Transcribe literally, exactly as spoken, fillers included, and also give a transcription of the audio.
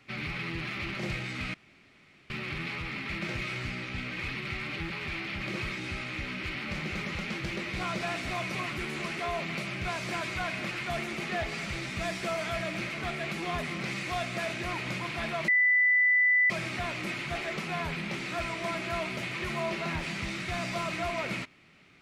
Everyone knows you won't last. Stand by no one.